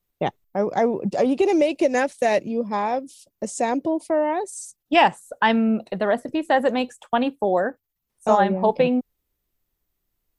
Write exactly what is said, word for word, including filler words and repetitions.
Yeah. I, I, are you going to make enough that you have a sample for us? Yes. I'm. The recipe says it makes twenty-four. So oh, I'm yeah, hoping okay.